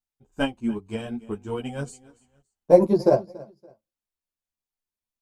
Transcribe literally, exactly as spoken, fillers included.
Thank you again for joining us. Thank you, sir.